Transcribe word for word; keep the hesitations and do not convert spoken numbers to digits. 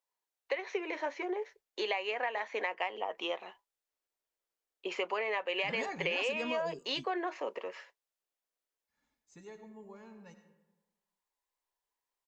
tres civilizaciones y la guerra la hacen acá en la Tierra. Y se ponen a pelear no, entre no, ellos como, y con nosotros. Sería como, weón,